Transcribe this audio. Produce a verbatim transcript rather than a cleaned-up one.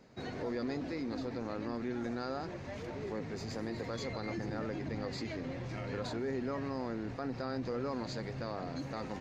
obviamente, y nosotros al no abrirle nada, pues precisamente para eso, para no generarle que tenga oxígeno. Pero a su vez el horno, el pan estaba dentro del horno, o sea que estaba, estaba